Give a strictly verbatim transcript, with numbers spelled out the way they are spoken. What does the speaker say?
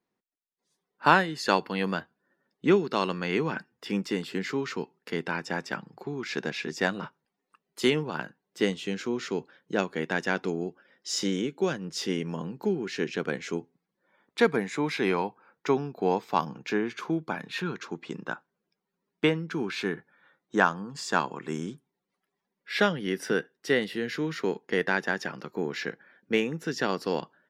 嗨，小朋友们，又到了每晚听建勋叔叔给大家讲故事的时间了。今晚建勋叔叔要给大家读《习惯启蒙故事》这本书。这本书是由中国纺织出版社出品的，编著是杨小黎。上一次建勋叔叔给大家讲的故事名字叫做《